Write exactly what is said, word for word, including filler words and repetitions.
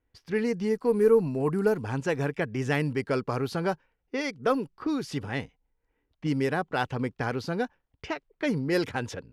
स्त्रीले दिएको मेरो मोड्युलर भान्साघरका डिजाइन विकल्पहरूसँग एकदम खुसी भएँ। ती मेरा प्राथमिकताहरूसँग ठ्याक्कै मेल खान्छन्।